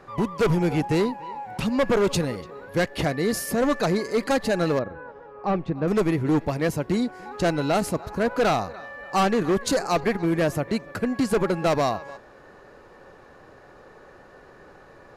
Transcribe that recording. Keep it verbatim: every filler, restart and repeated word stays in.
बुद्ध भीमगीते, धम्म प्रवचने, व्याख्याने सर्व काही एका चॅनलवर। आमचे नवीन नवीन व्हिडिओ पाहण्यासाठी चॅनलला सबस्क्राइब करा आणि रोजचे अपडेट मिळवण्यासाठी घंटीचं बटन दाबा।